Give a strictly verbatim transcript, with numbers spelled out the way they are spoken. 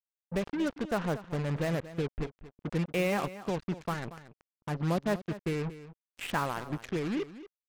Becky looked at her husband and then at Sophie with an air of saucy triumph, as much as to say, "Shall I betray you?"